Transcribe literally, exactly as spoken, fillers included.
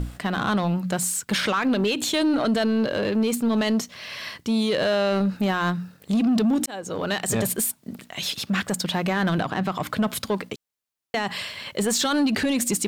keine Ahnung, das geschlagene Mädchen und dann äh, im nächsten Moment die, äh, ja, liebende Mutter so, ne? Also ja. das ist, ich, ich mag das total gerne und auch einfach auf Knopfdruck. Ja, es ist schon die Königsdisziplin,